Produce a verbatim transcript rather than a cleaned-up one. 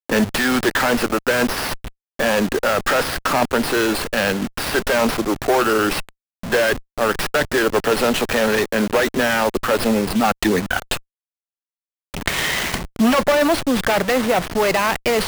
and do the kinds of events and uh, press conferences and sit-downs with reporters that are expected of a presidential candidate, and right now the president is not doing that. No podemos juzgar desde afuera eso